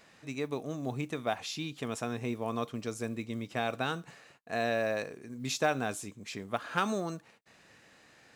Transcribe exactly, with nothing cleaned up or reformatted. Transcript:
دیگه به اون محیط وحشی که مثلا حیوانات اونجا زندگی میکردن بیشتر نزدیک میشیم و همون